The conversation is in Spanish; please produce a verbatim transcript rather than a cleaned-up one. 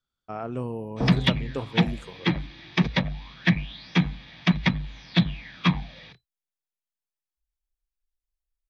a los enfrentamientos bélicos, ¿verdad?